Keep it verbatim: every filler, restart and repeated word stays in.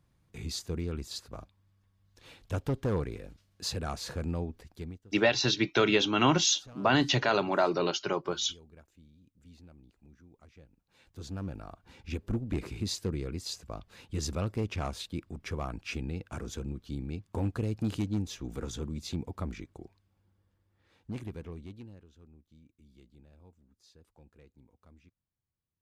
historie lidstva. Tato teorie serà shrnout těmito... Diverses victòries menors van aixecar la moral de les tropes. To znamená, že průběh historie lidstva je z velké části určován činy a rozhodnutími konkrétních jedinců v rozhodujícím okamžiku. Někdy vedlo jediné rozhodnutí jediného vůdce v konkrétním okamžiku.